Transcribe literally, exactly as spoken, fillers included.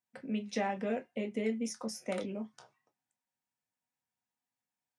Mick Jagger ed Elvis Costello.